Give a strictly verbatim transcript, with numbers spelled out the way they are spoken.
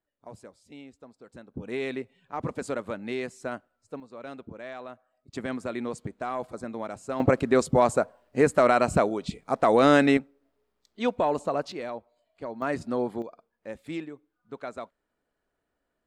ao Celcinho, estamos torcendo por ele, a professora Vanessa, estamos orando por ela, estivemos ali no hospital fazendo uma oração para que Deus possa restaurar a saúde. A Tawane e o Paulo Salatiel, que é o mais novo é, filho do casal.